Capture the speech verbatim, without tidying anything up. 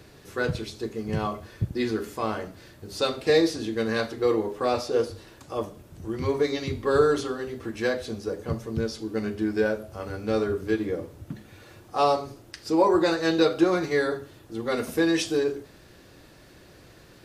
Frets are sticking out. These are fine. In some cases, you're going to have to go to a process of removing any burrs or any projections that come from this. We're going to do that on another video. Um, so what we're going to end up doing here is we're going to finish the